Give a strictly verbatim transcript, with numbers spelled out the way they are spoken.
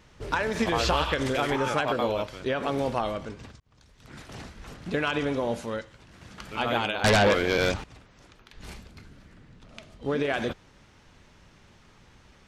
I didn't see the shotgun. I mean the sniper go off. Yep, I'm going power weapon. They're not even going for it. I got it. I got it. Yeah. Where they at?